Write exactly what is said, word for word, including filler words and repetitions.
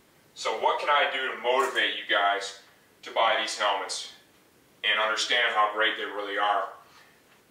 So what can I do to motivate you guys to buy these helmets and understand how great they really are?